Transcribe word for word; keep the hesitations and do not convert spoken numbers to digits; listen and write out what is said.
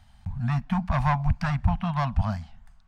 Les taupes avant bouteille, pourtant dans le pré.